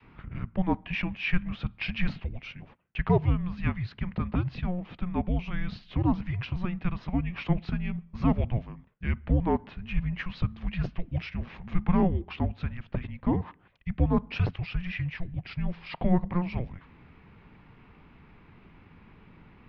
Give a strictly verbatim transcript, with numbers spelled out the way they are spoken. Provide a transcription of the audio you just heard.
ponad tysiąc siedemset trzydziestu uczniów. Ciekawym zjawiskiem, tendencją w tym naborze jest coraz większe zainteresowanie kształceniem zawodowym. Ponad dziewięćset dwudziestu uczniów wybrało kształcenie w technikach i ponad trzystu sześćdziesięciu uczniów w szkołach branżowych.